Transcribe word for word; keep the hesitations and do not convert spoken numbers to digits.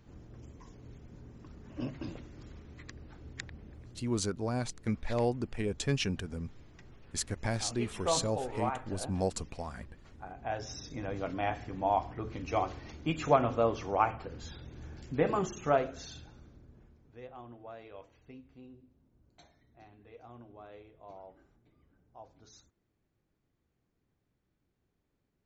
He was at last compelled to pay attention to them. His capacity for self-hate was multiplied. Uh, as you know, you got Matthew, Mark, Luke, and John. Each one of those writers demonstrates their own way of thinking and their own way of of discussing.